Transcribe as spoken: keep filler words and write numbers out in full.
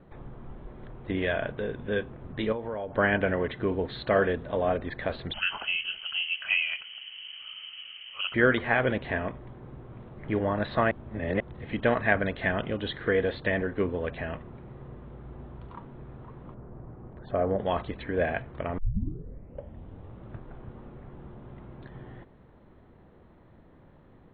the uh, the the the overall brand under which Google started a lot of these custom. If you already have an account, you want to sign in. If you don't have an account, you'll just create a standard Google account. So I won't walk you through that, but I'm